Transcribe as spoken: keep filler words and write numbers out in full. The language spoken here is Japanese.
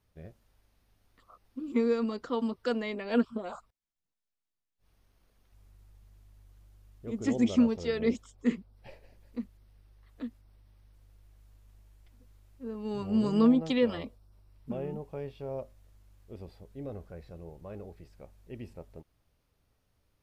ね。いや、まあ顔真っ赤になりながら、よくちょっと気飲んだな、持ち悪いっそれも。つって。もう、もう飲俺もみきれない。なんか、前うん。の会社、嘘そう、今の会社の前のオフィスか、恵比寿だった